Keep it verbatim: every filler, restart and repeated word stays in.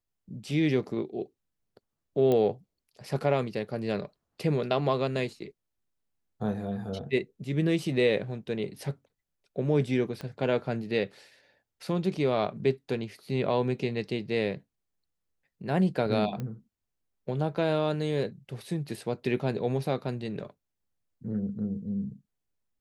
重力を、を逆らうみたいな感じなの。手も何も上がんないし。はいはいはい。で、自分の意思で本当にさ重い重力を逆らう感じで、その時はベッドに普通に仰向けに寝ていて、何かがうんうん。お腹にドスンって座ってる感じ、重さが感じるの。うんうんうん。